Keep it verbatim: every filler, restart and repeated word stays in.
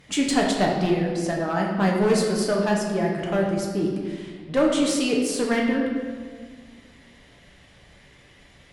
"Don't you touch that deer," said I. My voice was so husky I could hardly speak. "Don't you see it's surrendered?"